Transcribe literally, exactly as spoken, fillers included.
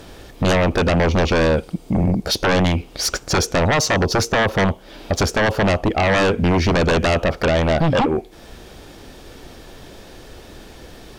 nielen teda možno, že v spojení cez ten hlas alebo cez telefón a cez telefonáty, ale využívať aj dáta v krajinách uh-huh. é ú.